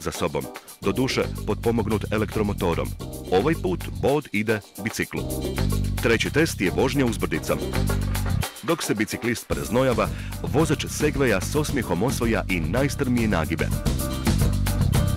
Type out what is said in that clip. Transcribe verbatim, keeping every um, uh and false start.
za sobom, doduše potpomognut elektromotorom. Ovaj put bod ide biciklu. Treći test je vožnja uzbrdicom. Dok se biciklist preznojava, vozač segveja s osmijehom osvaja i najstrmije nagibe.